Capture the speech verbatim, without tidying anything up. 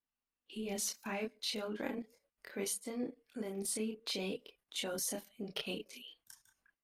He has five children: Kristen, Lindsay, Jake, Joseph, and Katie.